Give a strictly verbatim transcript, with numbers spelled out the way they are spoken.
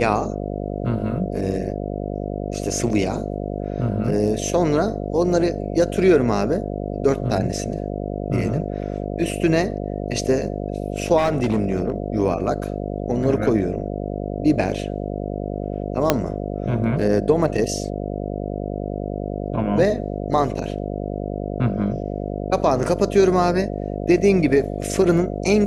yağ, hı hı. E, işte sıvı yağ. Hı hı. E, sonra onları yatırıyorum abi. Dört hı. tanesini diyelim. Hı hı. Üstüne işte soğan dilimliyorum yuvarlak. Onları evet. koyuyorum. Biber. Tamam mı? Hı hı. E, domates. Tamam. Ve mantar. Hı hı. Kapağını kapatıyorum abi. Dediğin gibi fırının en